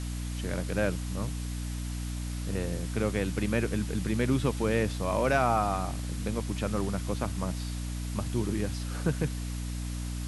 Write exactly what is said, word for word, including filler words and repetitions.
llegar a querer, ¿no? Eh, creo que el primer, el, el primer uso fue eso. Ahora vengo escuchando algunas cosas más, más turbias.